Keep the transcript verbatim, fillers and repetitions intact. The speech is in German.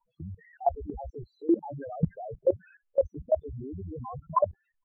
Also die hatte so eine Reichweite, dass ich das im Leben gemacht habe.